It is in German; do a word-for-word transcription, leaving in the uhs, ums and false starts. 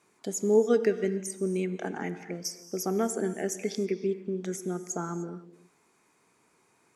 Das More gewinnt zunehmend an Einfluss, besonders in den östlichen Gebieten des Nord-Samu.